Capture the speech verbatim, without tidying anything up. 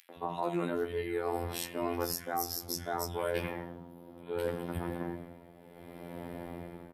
I'll do another video showing what sound systems sounds like. Good.